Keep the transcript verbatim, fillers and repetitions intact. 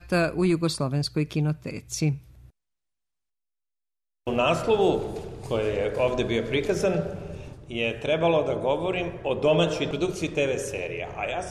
u Jugoslovenskoj kinoteci. U naslovu koji je ovde bio prikazan je trebalo da govorim o domaćoj produkciji te ve serija, a ja